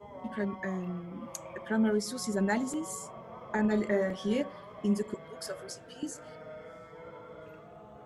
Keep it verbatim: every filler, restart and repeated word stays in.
prim, um, primary sources analysis anal uh, here in the cookbooks of recipes.